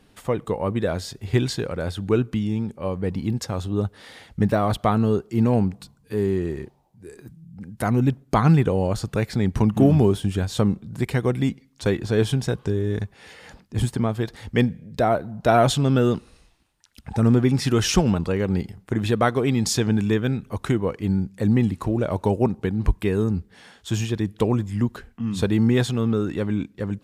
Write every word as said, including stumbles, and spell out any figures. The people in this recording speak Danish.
folk går op i deres helse og deres well-being og hvad de indtager osv. Men der er også bare noget enormt, øh, der er noget lidt barnligt over også at drikke sådan en på en god mm. måde, synes jeg, som det kan jeg godt lide. Så, så jeg synes, at øh, jeg synes, det er meget fedt. Men der, der er også noget med, der er noget med, hvilken situation man drikker den i. Fordi hvis jeg bare går ind i en seven eleven og køber en almindelig cola og går rundt med den på gaden, så synes jeg, det er et dårligt look. Mm. Så det er mere sådan noget med, jeg vil, jeg vil